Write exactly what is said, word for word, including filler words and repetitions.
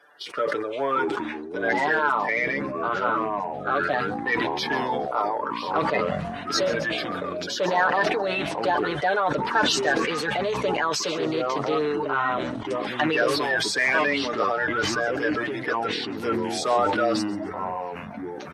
Prepping the wood, the next wow. day is painting. Uh-huh. Okay. Maybe two hours. Okay. So, so now after we've done, we've done all the prep stuff, is there anything else that we need to do? Um, I mean, yeah, a little sanding with one hundred percent sandpaper. You get the, the sawdust